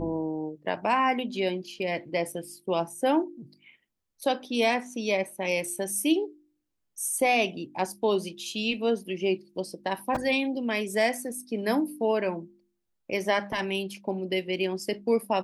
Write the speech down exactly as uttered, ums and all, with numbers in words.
no trabalho diante dessa situação. Só que essa e essa, essa sim, segue as positivas do jeito que você está fazendo, mas essas que não foram exatamente como deveriam ser, por favor,